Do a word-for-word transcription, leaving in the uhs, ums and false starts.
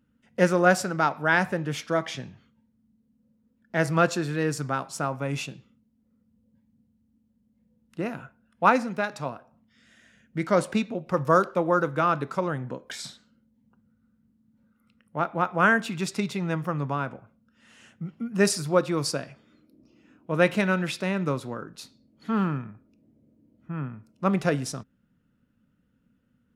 is a lesson about wrath and destruction as much as it is about salvation. Yeah. Why isn't that taught? Because people pervert the Word of God to coloring books. Why, why, why aren't you just teaching them from the Bible? This is what you'll say. Well, they can't understand those words. Hmm. Hmm. Let me tell you something.